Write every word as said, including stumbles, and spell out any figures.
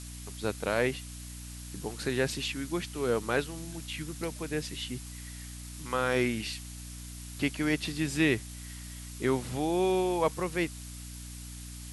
tempos atrás. Que bom que você já assistiu e gostou. É mais um motivo para eu poder assistir. Mas o que, que eu ia te dizer? Eu vou aproveitar